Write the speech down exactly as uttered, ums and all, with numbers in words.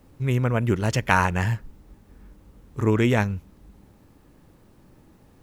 นี่มันวันหยุดราชการนะรู้หรือยัง